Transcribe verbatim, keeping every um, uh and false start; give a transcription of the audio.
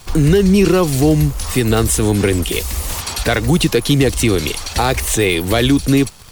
на мировом финансовом рынке. Торгуйте такими активами: акции, валютные